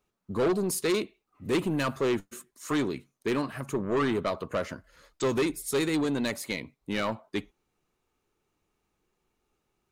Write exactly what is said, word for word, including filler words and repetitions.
Golden State, they can now play f- freely. They don't have to worry about the pressure. So they say they win the next game. You know, they